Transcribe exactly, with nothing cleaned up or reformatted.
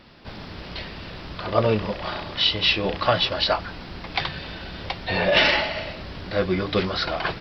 カバノイの新種を完しました。えー、だいぶ酔っておりますが。